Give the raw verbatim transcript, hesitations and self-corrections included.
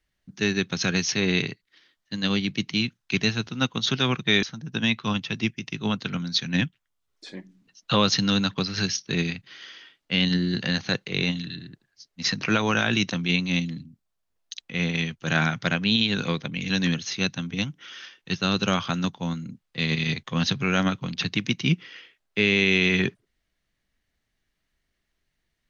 Antes de pasar ese, ese nuevo G P T, quería hacerte una consulta porque antes también con ChatGPT, como te lo mencioné, Sí. estaba haciendo unas cosas este, en, en esta- en mi centro laboral y también en, eh, para, para mí o también en la universidad también. He estado trabajando con, eh, con ese programa, con ChatGPT. Eh,